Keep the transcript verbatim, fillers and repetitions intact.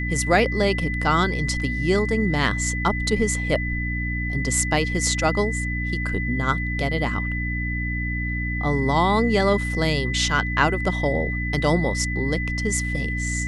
His right leg had gone into the yielding mass up to his hip, and despite his struggles, he could not get it out. A long yellow flame shot out of the hole and almost licked his face.